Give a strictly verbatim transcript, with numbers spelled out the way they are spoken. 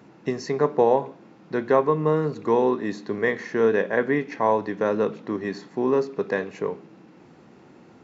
In Singapore, the government's goal is to make sure that every child develops to his fullest potential.